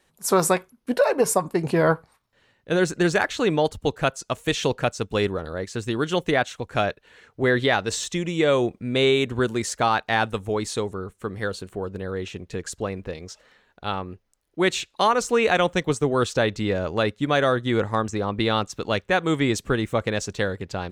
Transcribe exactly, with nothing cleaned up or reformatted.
So I was like, did I miss something here? And there's there's actually multiple cuts, official cuts of Blade Runner, right? So there's the original theatrical cut where, yeah, the studio made Ridley Scott add the voiceover from Harrison Ford, the narration, to explain things, um, which honestly I don't think was the worst idea. Like, you might argue it harms the ambiance, but like that movie is pretty fucking esoteric at times.